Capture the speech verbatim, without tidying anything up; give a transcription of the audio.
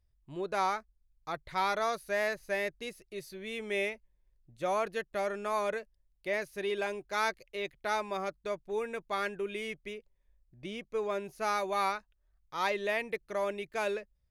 मुदा, अठारह सय सैँतीस ईस्वीमे जॉर्ज टर्नौर केँ श्रीलङ्काक एकटा महत्वपूर्ण पाण्डुलिपि दीपवंसा वा आइलैण्ड क्रॉनिकल